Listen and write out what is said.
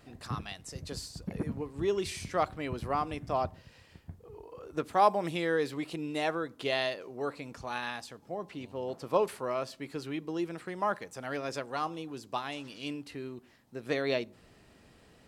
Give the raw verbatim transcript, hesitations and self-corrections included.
comments. It just, it, what really struck me was Romney thought the problem here is we can never get working class or poor people to vote for us because we believe in free markets. And I realized that Romney was buying into the very idea